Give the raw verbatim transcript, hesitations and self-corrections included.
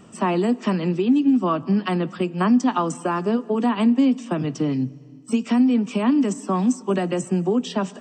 Zeile kann in wenigen Worten eine prägnante Aussage oder ein Bild vermitteln. Sie kann den Kern des Songs oder dessen Botschaft